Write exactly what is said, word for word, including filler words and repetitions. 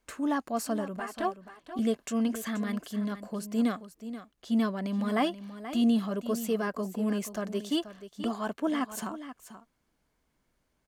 ठुला पसलहरूबाट इलेक्ट्रोनिक सामान किन्न खोज्दिनँ किनभने मलाई तिनीहरूको सेवाको गुणस्तरदेखि डर पो लाग्छ।